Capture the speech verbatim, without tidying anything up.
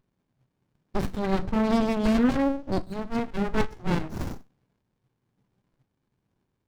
Estudió con Lily Lemon y Ivan Albert Wells.